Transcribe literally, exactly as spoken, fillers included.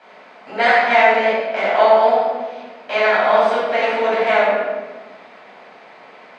not having it at all. And I'm also thankful to have